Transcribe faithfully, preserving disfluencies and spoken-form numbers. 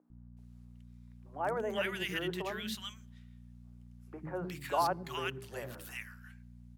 Why were they, Why headed, were they to headed to Jerusalem? Because, because God, God lived, lived there. there.